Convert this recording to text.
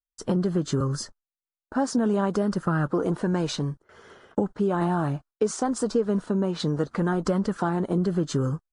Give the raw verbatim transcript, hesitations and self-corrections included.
individuals. Personally identifiable information, or P I I, is sensitive information that can identify an individual.